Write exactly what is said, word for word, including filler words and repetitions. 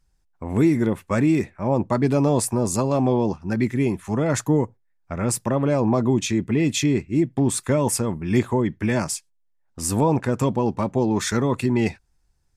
Выиграв пари, он победоносно заламывал набекрень фуражку, расправлял могучие плечи и пускался в лихой пляс. Звонко топал по полу широкими,